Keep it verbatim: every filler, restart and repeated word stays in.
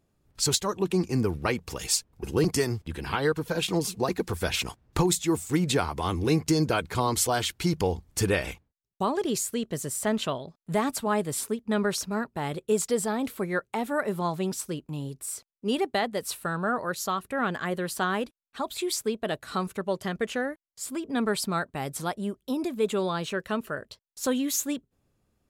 So start looking in the right place. With LinkedIn, you can hire professionals like a professional. Post your free job on linkedin dot com slash people today. Quality sleep is essential. That's why the Sleep Number Smart Bed is designed for your ever-evolving sleep needs. Need a bed that's firmer or softer on either side? Helps you sleep at a comfortable temperature? Sleep Number Smart Beds let you individualize your comfort, so you sleep